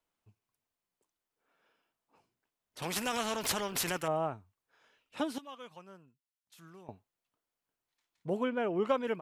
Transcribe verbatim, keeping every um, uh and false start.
정신 나간 서른처럼 지내다 현수막을 거는 줄로 목을 맬 올가미를